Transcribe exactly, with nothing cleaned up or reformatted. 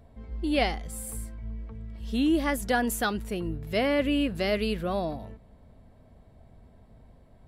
Yes. He has done something very, very wrong.